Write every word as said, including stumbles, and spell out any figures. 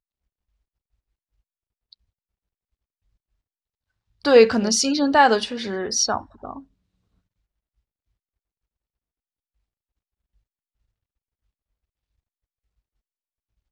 对，可能新生代的确实想不到。